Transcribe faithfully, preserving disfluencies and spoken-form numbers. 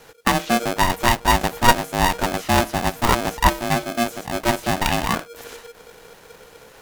Anschließend war er zeitweise Vorsitzender der Kommission für Reform des öffentlichen Dienstes und Bundesverwalter.